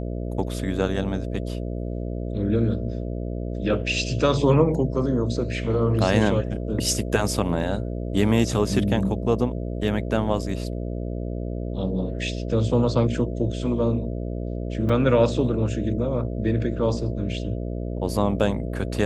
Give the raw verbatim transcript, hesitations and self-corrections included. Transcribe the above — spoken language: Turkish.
Kokusu güzel gelmedi pek. Öyle mi? Ya piştikten sonra mı kokladın yoksa pişmeden öncesinde Aynen fark ettin? piştikten sonra ya. Yemeye çalışırken Hmm. kokladım. Yemekten vazgeçtim. Allah piştikten sonra sanki çok kokusunu ben çünkü ben de rahatsız olurum o şekilde ama beni pek rahatsız etmemişti. O zaman ben kötü